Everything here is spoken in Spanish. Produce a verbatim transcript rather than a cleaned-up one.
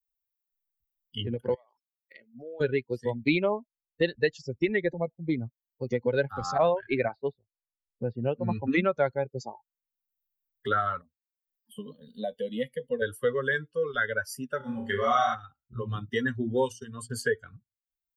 Y lo he probado. Es muy rico. Y sí. Con vino, de hecho, se tiene que tomar con vino, porque el cordero es ah, pesado okay. y grasoso. Pero si no lo tomas uh-huh. con vino, te va a caer pesado. Claro. La teoría es que por el fuego lento, la grasita como que va, lo mantiene jugoso y no se seca, ¿no?